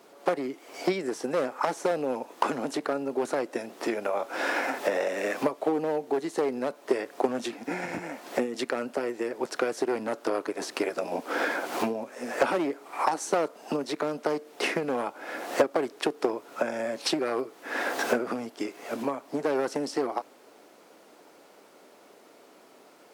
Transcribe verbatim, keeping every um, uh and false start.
やっぱりいいですね。朝のこの時間のご祭典っていうのは、えーまあ、このご時世になってこの時、えー、時間帯でお使いするようになったわけですけれども、もうやはり朝の時間帯っていうのはやっぱりちょっと、えー、違う雰囲気、まあ、二代和先生は